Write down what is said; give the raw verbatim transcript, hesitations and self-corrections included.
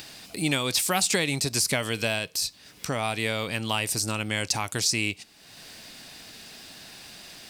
You know, it's frustrating to discover that pro audio and life is not a meritocracy.